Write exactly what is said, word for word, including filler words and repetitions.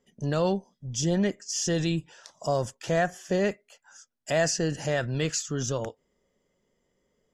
No genicity of catheptic acid have mixed result.